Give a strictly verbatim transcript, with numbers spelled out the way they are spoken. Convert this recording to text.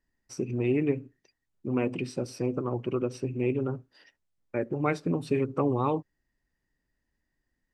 Cermelha, um metro e sessenta na altura da Cermelha, né? É, por mais que não seja tão alto,